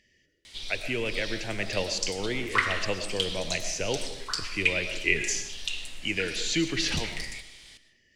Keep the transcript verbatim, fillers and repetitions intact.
I feel like every time I tell a story, if I tell the story about myself, I feel like it's either super self